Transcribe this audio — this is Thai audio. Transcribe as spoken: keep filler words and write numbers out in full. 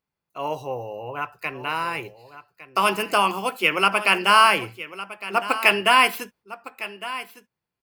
โอ้โฮ รับประกันได้ ตอนฉันจองเขาก็เขียนว่ารับประกันได้ รับประกันได้ ส รับประกันได้ ส